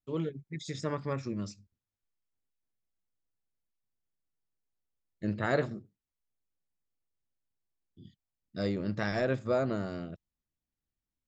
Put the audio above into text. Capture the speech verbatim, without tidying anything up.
تقول نفسي في سمك مشوي مثلا. انت عارف. ايوه انت عارف بقى انا